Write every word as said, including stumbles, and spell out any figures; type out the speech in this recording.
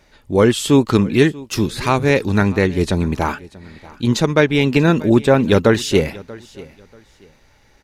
월수금일 주 사 회 운항될 예정입니다. 인천발 비행기는 오전 여덟 시에,